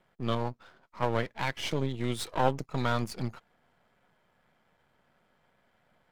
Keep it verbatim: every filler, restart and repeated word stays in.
know how I actually use all the commands in